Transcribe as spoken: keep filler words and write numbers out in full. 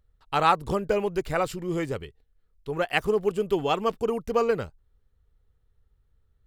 আর আধ ঘন্টার মধ্যে খেলা শুরু হয়ে যাবে। তোমরা এখনও পর্যন্ত ওয়ার্ম আপ করে উঠতে পারলে না?